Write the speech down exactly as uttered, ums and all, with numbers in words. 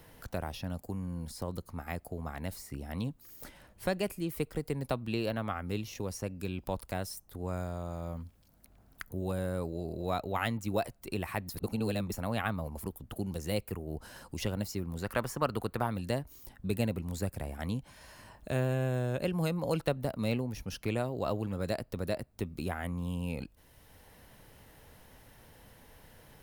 اكتر عشان اكون صادق معاكم ومع نفسي يعني. فجت لي فكرة ان طب ليه انا ما اعملش واسجل بودكاست و... و... و... وعندي وقت الى حد فدوكني ولا بثانويه عامه والمفروض كنت اكون بذاكر و... وشغل نفسي بالمذاكره، بس برضو كنت بعمل ده بجانب المذاكره يعني. آه المهم قلت ابدا ماله مش مشكله. واول ما بدات بدات يعني